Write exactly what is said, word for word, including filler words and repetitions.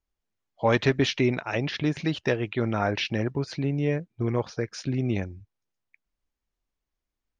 Heute bestehen einschließlich der Regional-Schnellbuslinie nur noch sechs Linien.